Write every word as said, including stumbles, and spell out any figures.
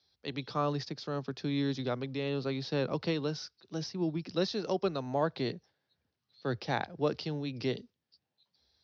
Maybe Conley sticks around for two years. You got McDaniels, like you said. Okay, let's let's see what we can, let's just open the market for Cat. What can we get?